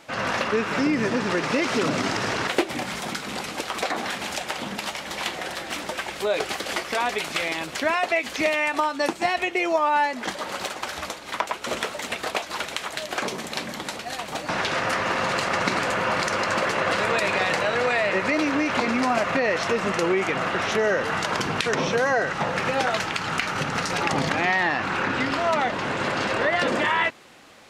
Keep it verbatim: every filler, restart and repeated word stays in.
This season, this is ridiculous. Look, traffic jam. Traffic jam on the seventy-one. Other way, guys, other way. If any weekend you want to fish, this is the weekend, for sure. For sure. Here we go. Oh, man. Two more. Hurry up, guys.